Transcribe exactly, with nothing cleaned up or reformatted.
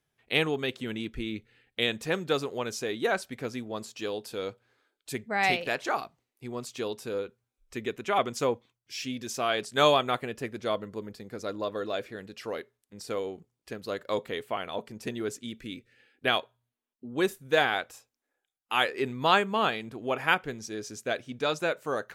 and we'll make you an E P. And Tim doesn't want to say yes because he wants Jill to to right. take that job. He wants Jill to to get the job. And so she decides, no, I'm not going to take the job in Bloomington because I love our life here in Detroit. And so Tim's like, okay, fine, I'll continue as E P. Now, with that, I in my mind, what happens is is that he does that for a